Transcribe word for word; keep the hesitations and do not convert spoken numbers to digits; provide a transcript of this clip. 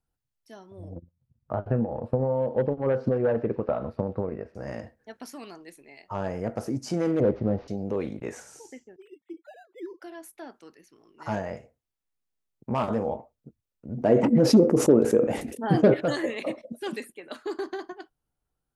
じゃあもう、あ、でも、そのお友達の言われてることは、あの、その通りですね。やっぱそうなんですね。はい。やっぱいちねんめが一番しんどいです。そうですよね。ここからスタートですもんね。はい。まあでも、大体の仕事そうですよね。まあ、そうですけど。